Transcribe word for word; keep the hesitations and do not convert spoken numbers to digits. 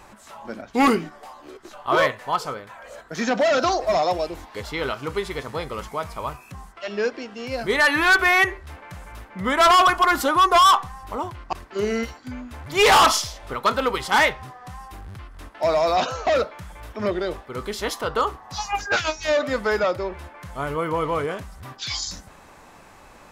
Verás. ¡Uy! A ver, vamos a ver. ¡Que sí se puede, tú! ¡Hola, al agua, tú! Que sí, los loopings sí que se pueden con los quads, chaval. El looping, tío. ¡Mira el looping! ¡Mira, va, voy por el segundo! ¡Hola! ¡Dios! ¿Pero cuántos loopings hay? ¡Hola, hola, hola! No me lo creo. ¿Pero qué es esto, tú? ¡Qué pena, tú! A ver, voy, voy, voy, eh.